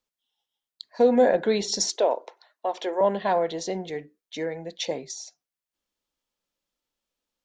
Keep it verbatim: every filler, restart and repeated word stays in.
Homer agrees to stop after Ron Howard is injured during the chase.